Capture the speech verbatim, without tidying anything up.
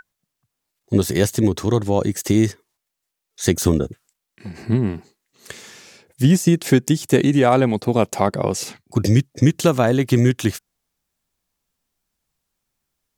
Und das erste Motorrad war X T sechshundert. Mhm. Wie sieht für dich der ideale Motorradtag aus? Gut, mit, mittlerweile gemütlich.